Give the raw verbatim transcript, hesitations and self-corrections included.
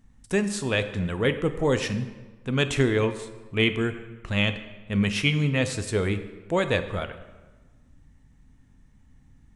Then select in the right proportion the materials, labor, plant, and machinery necessary for that product.